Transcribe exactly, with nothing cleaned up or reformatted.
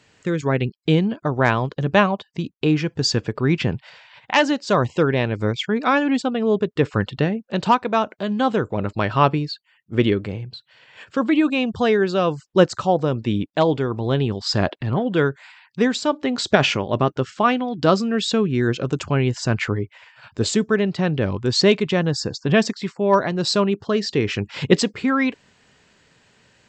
There is writing in, around, and about the Asia-Pacific region. As it's our third anniversary, I'm going to do something a little bit different today and talk about another one of my hobbies, video games. For video game players of, let's call them the elder millennial set and older, there's something special about the final dozen or so years of the twentieth century. The Super Nintendo, the Sega Genesis, the N sixty-four, and the Sony PlayStation. It's a period